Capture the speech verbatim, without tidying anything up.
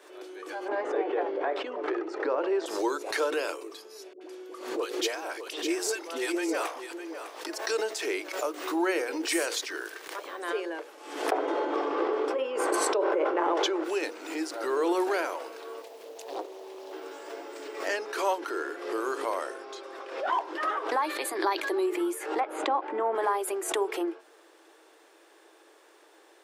Cupid's got his work cut out. But Jack isn't giving up. It's gonna take a grand gesture Please stop it now. to win his girl around and conquer her heart. Life isn't like the movies. Let's stop normalizing stalking.